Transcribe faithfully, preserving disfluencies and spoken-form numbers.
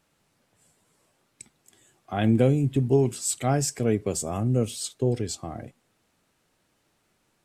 I'm going to build skyscrapers a hundred stories high.